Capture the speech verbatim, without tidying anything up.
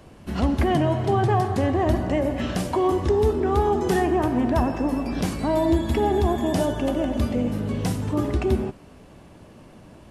Aunque no pueda tenerte con tu nombre y a mi lado, aunque no deba quererte, porque